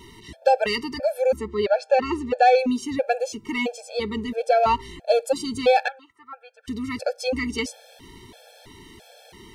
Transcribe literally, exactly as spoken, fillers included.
Dobra, ja do tego wrócę, ponieważ teraz wydaje mi się, że będę się kręcić i nie będę wiedziała, co się dzieje, a nie chcę wam, wiecie, przedłużać odcinka gdzieś